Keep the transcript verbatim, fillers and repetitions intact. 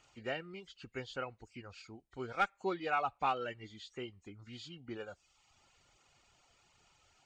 Sid Hemmings ci penserà un pochino su, poi raccoglierà la palla inesistente, invisibile da